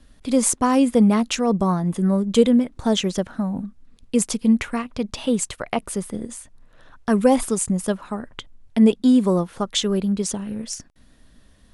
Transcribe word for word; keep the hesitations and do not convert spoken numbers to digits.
To despise the natural bonds and legitimate pleasures of home is to contract a taste for excesses, a restlessness of heart, and the evil of fluctuating desires.